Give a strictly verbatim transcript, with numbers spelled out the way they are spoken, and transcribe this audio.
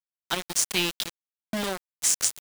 I was taking no risks.